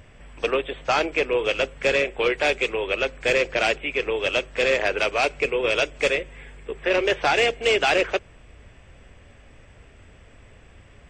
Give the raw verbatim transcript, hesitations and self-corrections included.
बलूचिस्तान के लोग अलग करें, कोयटा के लोग अलग करें, कराची के लोग अलग करें, हैदराबाद के लोग अलग करें, तो फिर हमें सारे अपने इदारे खत्म